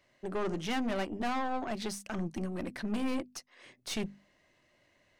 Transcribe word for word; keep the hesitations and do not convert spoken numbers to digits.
to go to the gym. You're like, no, I just, I don't think I'm going to commit to